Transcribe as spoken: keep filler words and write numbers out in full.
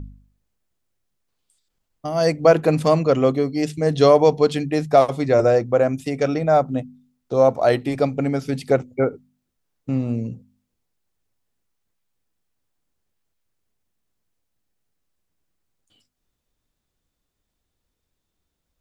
हाँ, एक बार कंफर्म कर लो क्योंकि इसमें जॉब अपॉर्चुनिटीज काफी ज्यादा है। एक बार एमसीए कर ली ना आपने, तो आप आईटी कंपनी में स्विच करते हो। हम्म।